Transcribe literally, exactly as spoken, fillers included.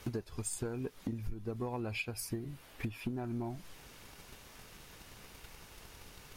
D'être seul, il veut d'abord la chasser, puis finalement...